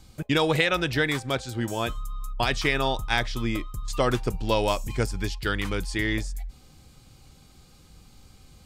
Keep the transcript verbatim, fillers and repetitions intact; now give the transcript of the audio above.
You know, we'll hate on the journey as much as we want. My channel actually started to blow up because of this journey mode series.